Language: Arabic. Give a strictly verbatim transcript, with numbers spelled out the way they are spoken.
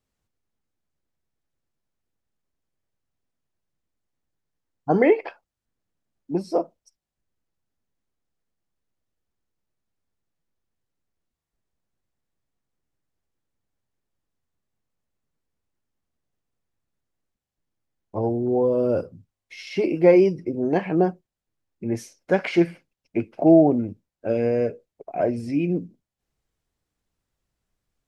امريكا. بالظبط. هو شيء جيد ان احنا نستكشف الكون. آه عايزين